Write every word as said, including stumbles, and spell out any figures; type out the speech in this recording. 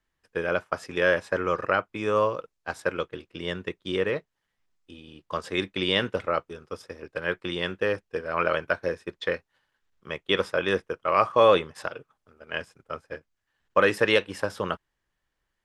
Te da la facilidad de hacerlo rápido, hacer lo que el cliente quiere y conseguir clientes rápido. Entonces, el tener clientes te da la ventaja de decir, che, me quiero salir de este trabajo y me salgo, ¿entendés? Entonces, por ahí sería quizás una